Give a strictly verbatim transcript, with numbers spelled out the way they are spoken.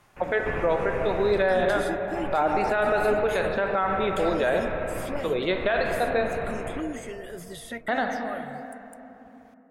Profit profit तो हो ही रहा है ना, साथ ही साथ अगर कुछ अच्छा काम भी हो जाए तो भैया क्या दिक्कत है, है ना।